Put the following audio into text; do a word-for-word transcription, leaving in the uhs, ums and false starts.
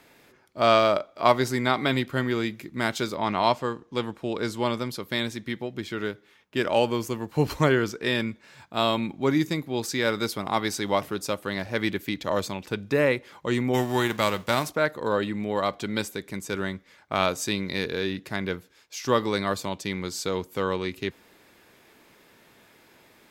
Uh, obviously, not many Premier League matches on offer. Liverpool is one of them, so fantasy people, be sure to get all those Liverpool players in. Um, what do you think we'll see out of this one? Obviously, Watford suffering a heavy defeat to Arsenal today. Are you more worried about a bounce back, or are you more optimistic considering uh, seeing a, a kind of struggling Arsenal team was so thoroughly capable?